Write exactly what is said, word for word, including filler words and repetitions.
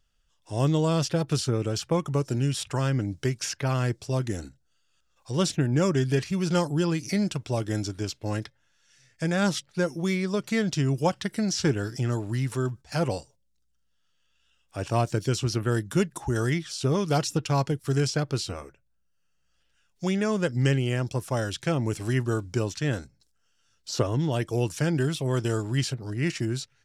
On the last episode, I spoke about the new Strymon Big Sky plugin. A listener noted that he was not really into plugins at this point and asked that we look into what to consider in a reverb pedal. I thought that this was a very good query, so that's the topic for this episode. We know that many amplifiers come with reverb built in. Some, like old Fenders or their recent reissues,